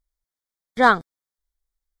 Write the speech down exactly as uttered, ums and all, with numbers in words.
让